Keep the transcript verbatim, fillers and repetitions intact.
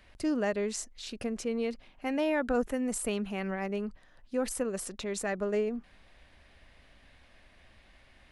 Two letters, she continued, and they are both in the same handwriting. Your solicitors, I believe.